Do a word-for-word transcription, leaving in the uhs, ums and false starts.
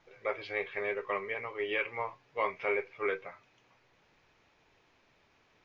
gracias al ingeniero colombiano Guillermo González Zuleta.